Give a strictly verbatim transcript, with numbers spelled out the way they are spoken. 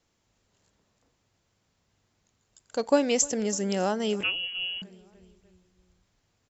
какое место мне заняла на евровидении